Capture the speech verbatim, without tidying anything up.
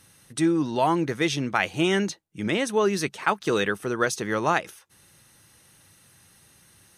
do long division by hand, you may as well use a calculator for the rest of your life.